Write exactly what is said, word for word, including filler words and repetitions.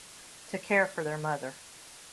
to care for their mother.